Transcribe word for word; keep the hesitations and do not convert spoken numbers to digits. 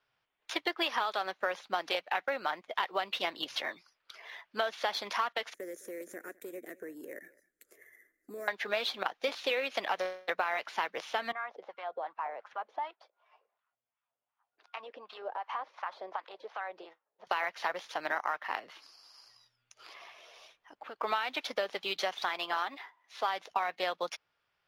Typically held on the first Monday of every month at one p.m. Eastern. Most session topics for this series are updated every year. More information about this series and other Virix Cyber seminars is available on Virix website. And you can view uh, past sessions on H S R and D's Virix Cyber Seminar Archive. A quick reminder to those of you just signing on, slides are available to